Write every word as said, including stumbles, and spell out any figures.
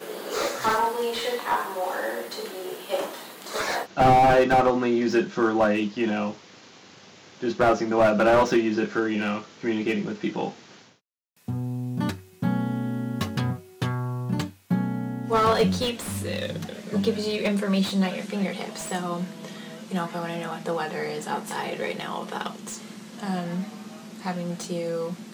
probably should have more to be hit. I not only use it for, like, you know, just browsing the web, but I also use it for, you know, communicating with people. Well, it keeps, uh, gives you information at your fingertips, so, you know, if I want to know what the weather is outside right now without um, having to